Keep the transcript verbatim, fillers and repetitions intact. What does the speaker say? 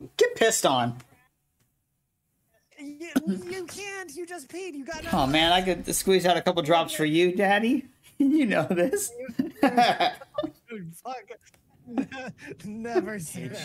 Get pissed on. You, you can't. You just peed. You got. Oh man, I could squeeze out a couple drops for you, Daddy. You know this. Never say that.